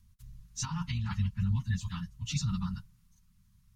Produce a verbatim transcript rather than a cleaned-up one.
Sarah è in lacrime per la morte del suo cane, ucciso dalla banda.